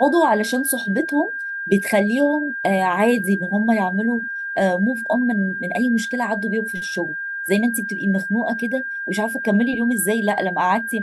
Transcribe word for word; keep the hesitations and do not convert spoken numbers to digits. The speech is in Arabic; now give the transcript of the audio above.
بيقعدوا علشان صحبتهم بتخليهم آه عادي ان هم يعملوا موف اون من من اي مشكله عدوا بيهم في الشغل. زي ما انت بتبقي مخنوقه كده ومش عارفه تكملي اليوم ازاي، لا لما قعدتي